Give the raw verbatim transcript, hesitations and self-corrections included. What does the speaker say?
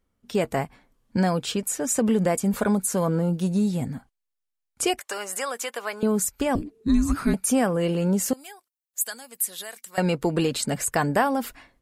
Кета — научиться соблюдать информационную гигиену. Те, кто сделать этого не успел, не захотел или не сумел, становятся жертвами публичных скандалов,